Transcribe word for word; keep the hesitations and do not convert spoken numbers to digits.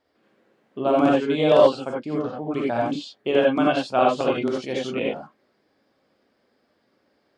La majoria dels efectius republicans eren menestrals de la indústria surera.